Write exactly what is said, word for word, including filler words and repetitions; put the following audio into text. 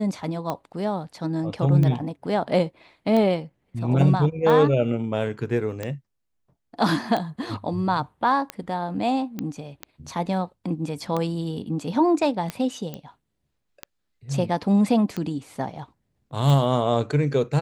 자녀가 없고요. 저는 아, 결혼을 동물. 안 했고요. 예, 예. 그래서 난 엄마, 아빠, 동료라는 말 그대로네. 엄마, 아빠, 그 다음에 이제 자녀, 이제 저희 이제 형제가 셋이에요. 형. 제가 동생 둘이 있어요. 아, 아, 아, 그러니까 다